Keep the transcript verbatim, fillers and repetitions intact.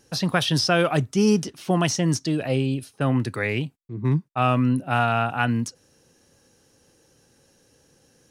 Interesting question. So I did, for my sins, do a film degree. Mm-hmm. Um, uh, and